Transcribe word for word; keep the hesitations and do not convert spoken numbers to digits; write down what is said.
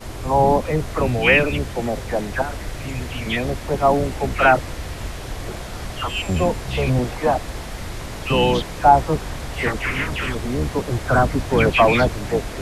no en promover ni comercializar, y, y menos pues aún comprar. Segundo, denunciar los casos que ocurren, por ejemplo, el tráfico de fauna silvestre.